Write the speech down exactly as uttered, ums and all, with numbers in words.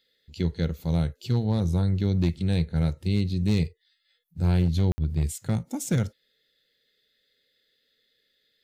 que eu quero falar. 今日は残業できないから定時で大丈夫ですか? Tá certo.